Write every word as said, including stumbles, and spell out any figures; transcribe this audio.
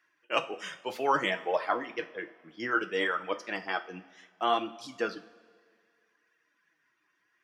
know, beforehand. Well, how are you getting from here to there, and what's going to happen? Um, he does it